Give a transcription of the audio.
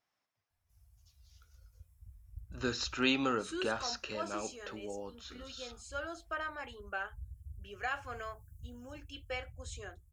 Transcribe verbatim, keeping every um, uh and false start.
The streamer of Sus gas came out towards us. Incluyen solos para marimba, vibráfono y multipercusión.